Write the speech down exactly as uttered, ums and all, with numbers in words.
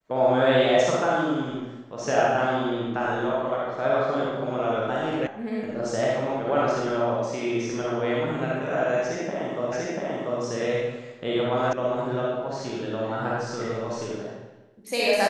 Como me veía eso tan, o sea, tan, tan loco la cosa de los sueños, como la veo tan irreal. Entonces es como que, bueno, si me lo, si, si me lo voy a imaginar que de verdad existen, entonces ellos van a hacer lo más loco posible, lo más absurdo posible.